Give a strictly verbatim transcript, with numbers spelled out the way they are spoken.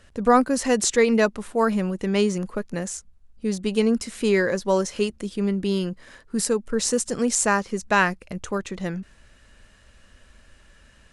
The Bronco's head straightened out before him with amazing quickness. He was beginning to fear as well as hate the human being who so persistently sat his back and tortured him.